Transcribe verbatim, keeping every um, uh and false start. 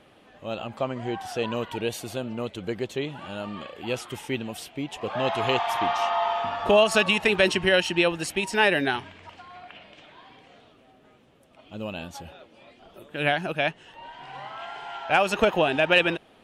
Well, I'm coming here to say no to racism, no to bigotry, and um, yes to freedom of speech, but no to hate speech. Cool. So do you think Ben Shapiro should be able to speak tonight or no? I don't want to answer. Okay, okay. That was a quick one. That might have been...